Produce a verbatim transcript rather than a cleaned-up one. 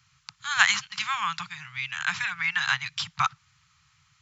no like it's different from talking to Raynerd I feel like Raynerd I need to keep up